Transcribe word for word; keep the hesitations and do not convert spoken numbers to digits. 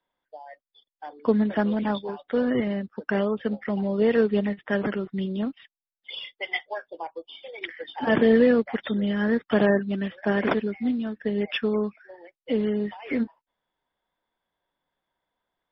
comenzando en agosto, eh, enfocados en promover el bienestar de los niños, la red de oportunidades para el bienestar de los niños. De hecho, es